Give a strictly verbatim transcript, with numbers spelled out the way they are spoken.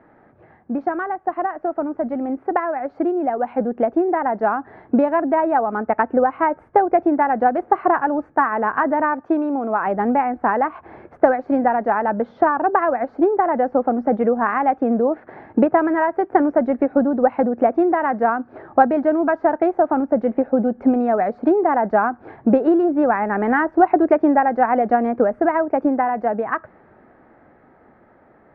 بشمال الصحراء سوف نسجل من سبعة وعشرين إلى واحد وثلاثين درجة، بغرداية ومنطقة الواحات ستة وثلاثين درجة، بالصحراء الوسطى على أدرار تيميمون وأيضا بعين صالح ستة وعشرين درجة، على بشار أربعة وعشرين درجة سوف نسجلها على تندوف، بتمن راسد سنسجل في حدود واحد وثلاثين درجة، وبالجنوب الشرقي سوف نسجل في حدود ثمانية وعشرين درجة، بإليزي وعين مناس واحد وثلاثين درجة على جانيت وسبعة وثلاثين درجة بأقصى